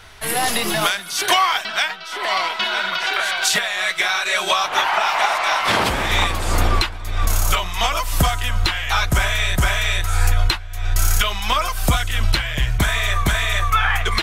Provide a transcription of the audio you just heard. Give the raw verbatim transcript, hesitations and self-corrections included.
London, no. Man, squad, man. Chad got it, walk the block, I got the bands. The motherfucking band, I band, band. The motherfucking band.